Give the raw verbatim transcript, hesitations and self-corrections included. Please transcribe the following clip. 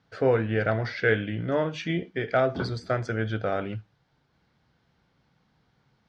Foglie, ramoscelli, noci e altre sostanze vegetali.